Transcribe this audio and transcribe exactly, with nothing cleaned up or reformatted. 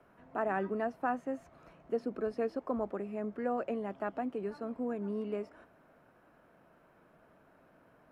para algunas fases de su proceso, como por ejemplo en la etapa en que ellos son juveniles